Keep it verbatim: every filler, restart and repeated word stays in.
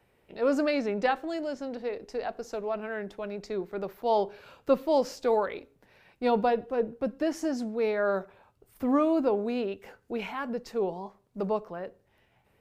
It was amazing. Definitely listen to, to episode one hundred twenty-two for the full, the full story. You know, but, but, but this is where through the week we had the tool, the booklet,